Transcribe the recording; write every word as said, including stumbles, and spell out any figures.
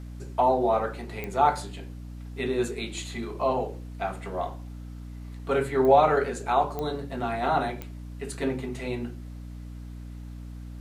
All water contains oxygen. It is H two O after all. But if your water is alkaline and ionic, it's going to contain